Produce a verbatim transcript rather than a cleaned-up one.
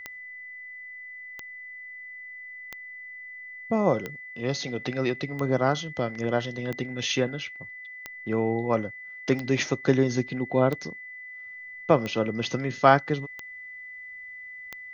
Pá, olha, é assim, eu tenho ali, eu tenho uma garagem, pá, a minha garagem ainda tem umas cenas, pá. Eu, olha, tenho dois facalhões aqui no quarto, pá, mas olha, mas também facas,